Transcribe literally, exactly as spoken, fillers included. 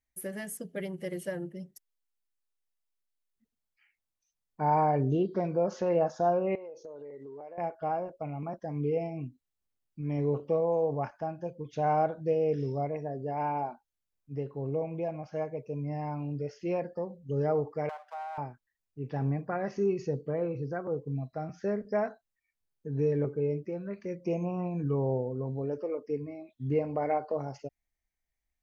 Esa es súper interesante. Ah, listo, entonces ya sabes sobre lugares acá de Panamá también. Me gustó bastante escuchar de lugares de allá de Colombia, no sabía que tenían un desierto. Lo voy a buscar acá y también para ver si se puede visitar, porque como están cerca, de lo que yo entiendo es que tienen lo- los boletos los tienen bien baratos hacia.